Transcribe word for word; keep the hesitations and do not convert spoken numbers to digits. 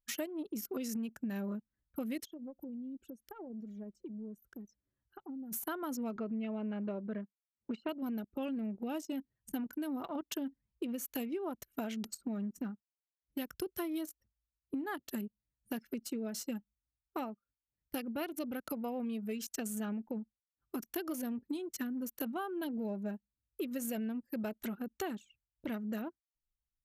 Wzruszenie i złość zniknęły. Powietrze wokół niej przestało drżeć i błyskać, a ona sama złagodniała na dobre. Usiadła na polnym głazie, zamknęła oczy i wystawiła twarz do słońca. Jak tutaj jest inaczej, zachwyciła się. Och, tak bardzo brakowało mi wyjścia z zamku. Od tego zamknięcia dostawałam na głowę i wy ze mną chyba trochę też, prawda?